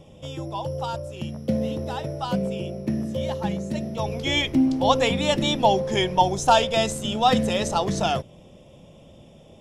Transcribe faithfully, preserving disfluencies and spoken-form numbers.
要講法治，點解法治只係適用於我哋呢一啲無權無勢嘅示威者手上？